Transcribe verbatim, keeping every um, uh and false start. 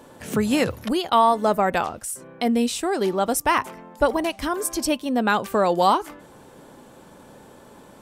for you. We all love our dogs, and they surely love us back. But when it comes to taking them out for a walk,